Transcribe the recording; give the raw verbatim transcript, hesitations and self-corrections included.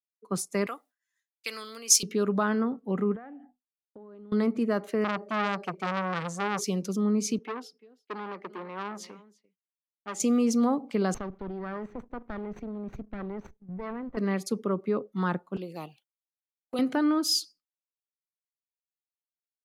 costero que en un municipio urbano o rural, o en una entidad federativa que tiene más de doscientos municipios que en una que tiene once. Asimismo, que las autoridades estatales y municipales deben tener su propio marco legal. Cuéntanos